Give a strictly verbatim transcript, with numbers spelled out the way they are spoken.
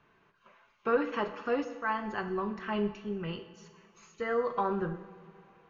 Both had close friends and longtime teammates still on the